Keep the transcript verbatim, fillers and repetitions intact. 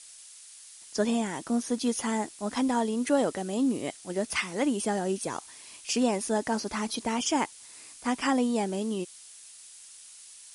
昨天呀，公司聚餐，我看到邻桌有个美女，我就踩了李逍遥一脚，使眼色告诉她去搭讪。她看了一眼美女，